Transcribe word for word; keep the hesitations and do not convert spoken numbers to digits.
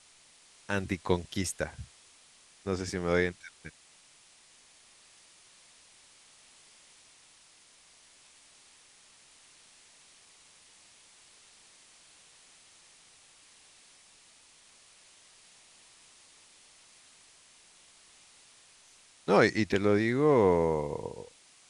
anticonquista. No sé si me doy a entender. No, y, y te lo digo